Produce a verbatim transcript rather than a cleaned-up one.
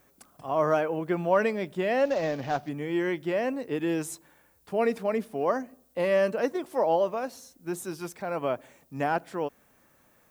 All right, well, good morning again, and Happy New Year again. It is twenty twenty-four, and I think for all of us, this is just kind of a natural